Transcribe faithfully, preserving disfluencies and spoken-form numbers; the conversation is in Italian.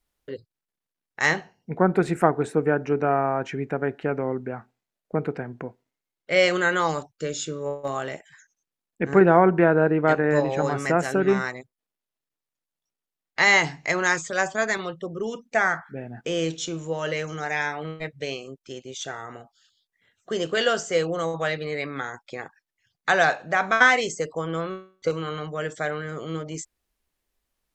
Eh? In quanto si fa questo viaggio da Civitavecchia ad Olbia? Quanto tempo? E una notte ci vuole, E poi eh? da Olbia ad È un arrivare, po' diciamo, a in mezzo al Sassari? mare. Eh, è una, la strada è molto brutta Bene. e ci vuole un'ora, un'ora e venti, diciamo. Quindi quello se uno vuole venire in macchina. Allora, da Bari, secondo me, se uno non vuole fare un- uno di